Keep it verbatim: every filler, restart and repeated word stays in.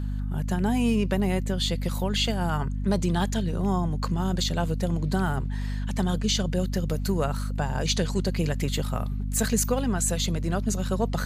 הטענה היא בין היתר שככל שהמדינת הלאום הוקמה בשלב יותר מוקדם, אתה מרגיש הרבה יותר בטוח בהשתייכות הקהילתית שלך. צריך לזכור למעשה שמדינות מזרח אירופה,